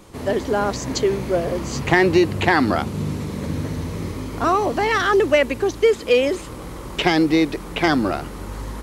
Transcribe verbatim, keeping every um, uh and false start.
Those last two words. Candid camera. Oh, they are unaware because this is... Candid camera.